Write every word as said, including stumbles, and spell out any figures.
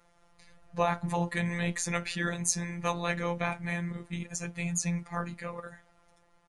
Black Vulcan makes an appearance in the Lego Batman movie as a dancing partygoer.